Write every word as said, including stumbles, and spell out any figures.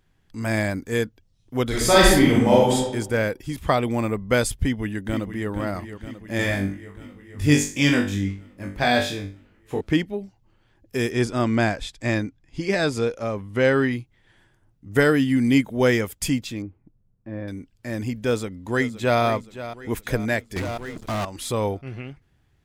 Man, it what excites me the most is that he's probably one of the best people you're gonna be around, and his energy and passion for people is unmatched. And he has a, a very, very unique way of teaching, and and he does a great job with connecting. Um, so. Mm-hmm.